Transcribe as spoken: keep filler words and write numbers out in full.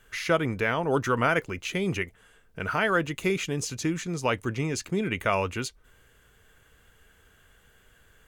shutting down or dramatically changing, and higher education institutions like Virginia's community colleges